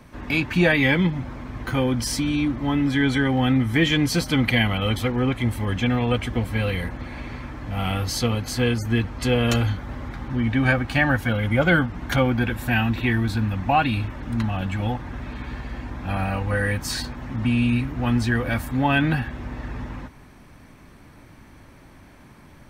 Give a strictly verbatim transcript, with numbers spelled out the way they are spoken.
A P I M code C one zero zero one vision system camera. That looks like we're looking for general electrical failure. Uh, so it says that uh, we do have a camera failure. The other code that it found here was in the body module, uh, where it's B one zero F one